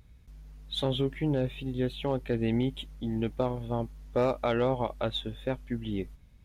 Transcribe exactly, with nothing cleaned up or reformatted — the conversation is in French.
Sans aucune affiliation académique, il ne parvint pas alors à se faire publier.